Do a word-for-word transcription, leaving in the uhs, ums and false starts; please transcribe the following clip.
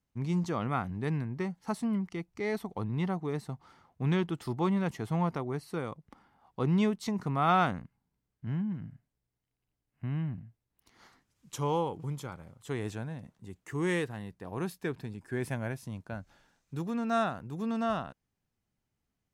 옮긴 지 얼마 안 됐는데 사수님께 계속 언니라고 해서 오늘도 두 번이나 죄송하다고 했어요. 언니 호칭 그만. 음, 음. 저 뭔지 알아요. 저 예전에 이제 교회 다닐 때 어렸을 때부터 이제 교회 생활했으니까 누구 누나, 누구 누나